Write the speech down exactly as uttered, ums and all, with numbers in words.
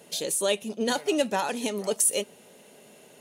Like, nothing about him looks in